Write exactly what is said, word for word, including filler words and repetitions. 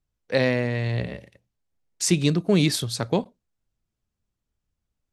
é, seguindo com isso, sacou?